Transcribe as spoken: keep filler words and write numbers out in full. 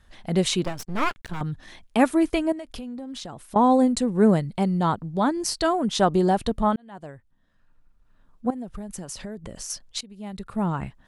And if she does not come, everything in the kingdom shall fall into ruin, and not one stone shall be left upon another." When the princess heard this, she began to cry,